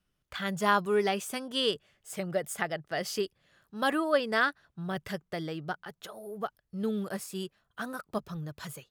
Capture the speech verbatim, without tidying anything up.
ꯊꯥꯟꯖꯚꯨꯔ ꯂꯥꯏꯁꯪꯒꯤ ꯁꯦꯝꯒꯠ ꯁꯥꯒꯠꯄ ꯑꯁꯤ, ꯃꯔꯨꯑꯣꯏꯅ ꯃꯊꯛꯇ ꯂꯩꯕ ꯑꯆꯧꯕ ꯅꯨꯡ ꯑꯁꯤ ꯑꯉꯛꯄ ꯐꯪꯅ ꯐꯖꯩ꯫